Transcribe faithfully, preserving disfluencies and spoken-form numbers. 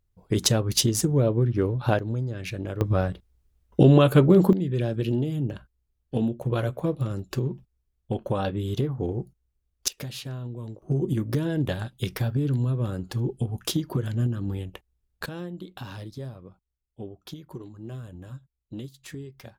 ekya bukiizi bwa buryo harimu enyanja na Rubaare. Omu mwaka gw'enkumi ibiri abiri n'ena omu kubara kw'abantu okwabiireho kikashangwa ngu Uganda ekaba erimu abantu obukiikurana na mwenda kandi ahari aba obukiikuru munaana n'ekicweka